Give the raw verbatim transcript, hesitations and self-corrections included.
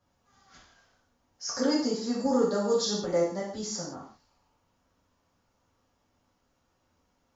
Скрытые фигуры, да вот же, блядь, написано.